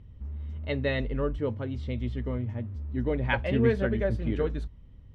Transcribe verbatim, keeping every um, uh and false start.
And then in order to apply these changes, you're going to have, you're going to have to Anyways, restart your computer. Anyways, I hope you guys enjoyed this